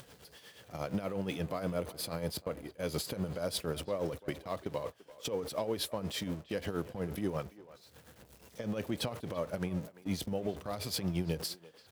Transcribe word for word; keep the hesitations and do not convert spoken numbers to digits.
uh, not only in biomedical science, but as a STEM ambassador as well, like we talked about. So it's always fun to get her point of view on. And like we talked about, I mean, these mobile processing units,